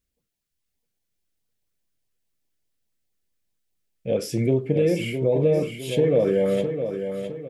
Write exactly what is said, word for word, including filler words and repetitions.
Ya single Ya player single valla player şey var valla ya. şey var ya.